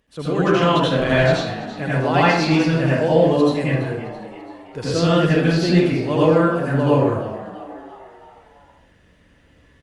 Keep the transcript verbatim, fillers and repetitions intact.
So more jobs had passed, and the light season had almost ended. The sun had been sinking lower and lower.